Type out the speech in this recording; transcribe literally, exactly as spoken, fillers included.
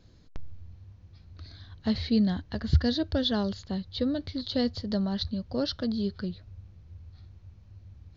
афина расскажи пожалуйста чем отличается домашняя кошка дикой